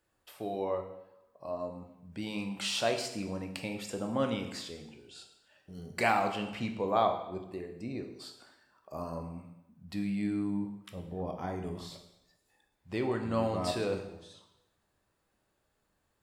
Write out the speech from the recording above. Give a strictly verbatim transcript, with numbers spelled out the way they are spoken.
for um, being shiesty when it came to the money exchangers, mm. gouging people out with their deals. Um, do you... Oh boy, idols. They were known to...